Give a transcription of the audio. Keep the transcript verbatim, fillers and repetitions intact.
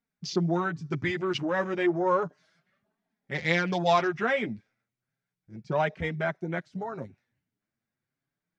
some words at the beavers, wherever they were, and the water drained until I came back the next morning.